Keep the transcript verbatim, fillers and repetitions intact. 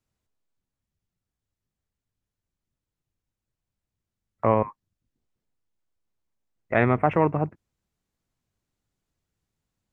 اه، يعني ما ينفعش برضه حد.